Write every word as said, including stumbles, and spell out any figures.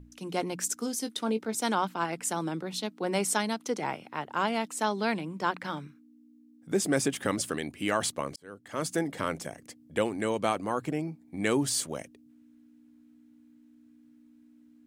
can get an exclusive twenty percent off I X L membership when they sign up today at I X L learning dot com. This message comes from N P R sponsor Constant Contact. Don't know about marketing? No sweat.